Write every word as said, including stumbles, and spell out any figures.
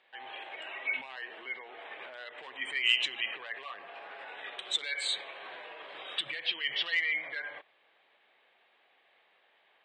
my little uh, pointy thingy to the correct line. So that's to get you in training that